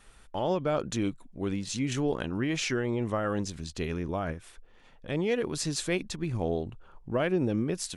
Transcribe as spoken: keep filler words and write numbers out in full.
All about Duke were these usual and reassuring environs of his daily life, and yet it was his fate to behold, right in the midst